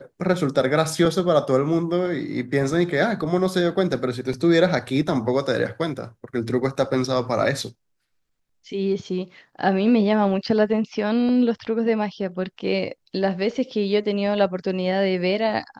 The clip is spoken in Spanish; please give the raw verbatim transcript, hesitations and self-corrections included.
resultar gracioso para todo el mundo y, y piensan y que, ah, ¿cómo no se dio cuenta? Pero si tú estuvieras aquí tampoco te darías cuenta, porque el truco está pensado para eso. Sí, sí, a mí me llama mucho la atención los trucos de magia porque las veces que yo he tenido la oportunidad de ver a,